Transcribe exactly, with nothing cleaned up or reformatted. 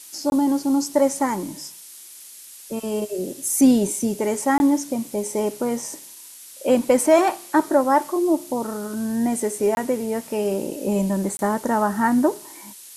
o menos unos tres años. Eh, sí, sí, tres años que empecé, pues, empecé a probar como por necesidad debido a que en donde estaba trabajando